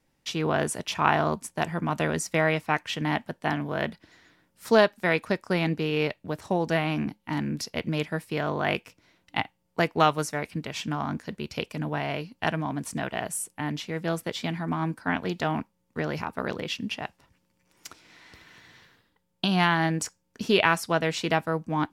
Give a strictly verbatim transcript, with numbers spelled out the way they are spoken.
She was a child that her mother was very affectionate, but then would flip very quickly and be withholding, and it made her feel like like love was very conditional and could be taken away at a moment's notice. And she reveals that she and her mom currently don't really have a relationship. And he asks whether she'd ever want